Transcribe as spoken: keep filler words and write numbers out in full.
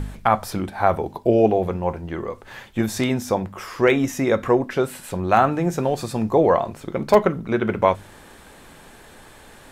absolute havoc all over Northern Europe. You've seen some crazy approaches, some landings, and also some go-arounds. We're going to talk a little bit about